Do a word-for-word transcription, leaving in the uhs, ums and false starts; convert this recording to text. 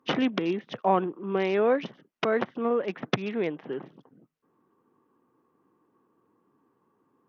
actually based on Mayer's personal experiences.